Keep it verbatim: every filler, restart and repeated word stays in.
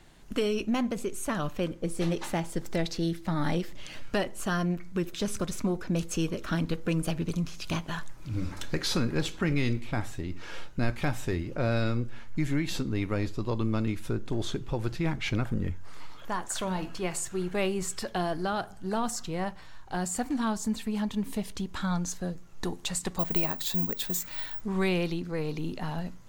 The members itself is in excess of thirty-five, but um, we've just got a small committee that kind of brings everybody together. Mm. Excellent. Let's bring in Kathy. Now, Kathy, um, you've recently raised a lot of money for Dorset Poverty Action, haven't you? That's right, yes. We raised uh, la- last year uh, seven thousand three hundred fifty pounds for Dorchester Poverty Action, which was really, really uh,